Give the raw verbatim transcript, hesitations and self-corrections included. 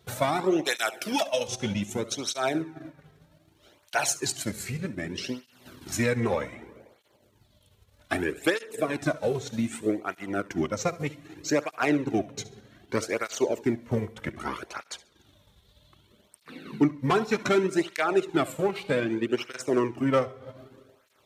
Erfahrung der Natur ausgeliefert zu sein, das ist für viele Menschen sehr neu. Eine weltweite Auslieferung an die Natur. Das hat mich sehr beeindruckt, dass er das so auf den Punkt gebracht hat. Und manche können sich gar nicht mehr vorstellen, liebe Schwestern und Brüder,